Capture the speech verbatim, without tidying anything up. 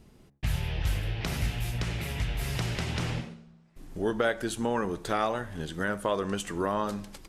We're back this morning with Tyler and his grandfather, Mister Ron.